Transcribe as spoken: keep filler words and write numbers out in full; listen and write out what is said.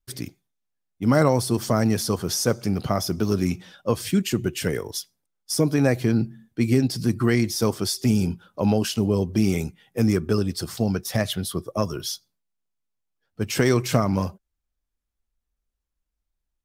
You might also find yourself accepting the possibility of future betrayals, something that can begin to degrade self-esteem, emotional well-being, and the ability to form attachments with others. Betrayal trauma